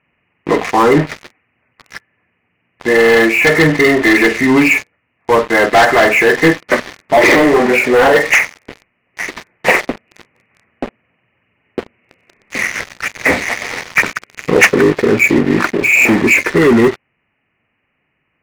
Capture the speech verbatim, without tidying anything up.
look fine. The second thing, there's a fuse for the backlight circuit. I'll show you on the schematic. Hopefully you can see this, see this clearly.